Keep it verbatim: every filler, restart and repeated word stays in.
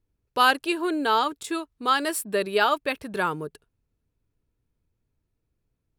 پارکہِ ہُنٛد ناو چھُ مانس دٔریاو پٮ۪ٹھٕ درامُت۔